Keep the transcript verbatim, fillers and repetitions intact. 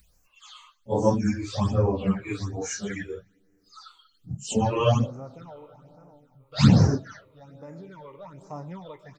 Adam diyor bir sahne var, herkesin hoşuna gidiyor. Sonra zaten o yani bence de orada hani sahne olarak